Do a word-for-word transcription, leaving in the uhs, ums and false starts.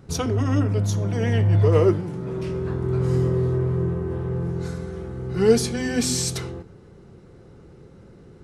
Höhle zu leben. Es ist